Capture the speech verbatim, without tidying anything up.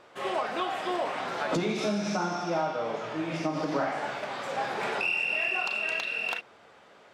Score, no score. Jason Santiago, please come to practice.